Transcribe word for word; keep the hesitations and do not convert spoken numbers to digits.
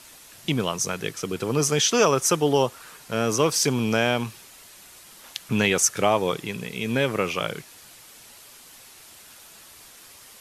І Мілан знайде, як забити. Вони знайшли, але це було зовсім не, не яскраво і не, і не вражають.